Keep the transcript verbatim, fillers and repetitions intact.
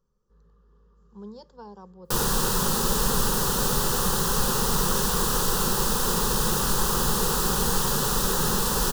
Мне твоя работа